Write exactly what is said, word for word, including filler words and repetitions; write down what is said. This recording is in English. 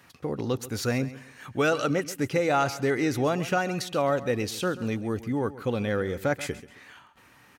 Sort of looks the same. Well, amidst the chaos, there is one shining star that is certainly worth your culinary affection.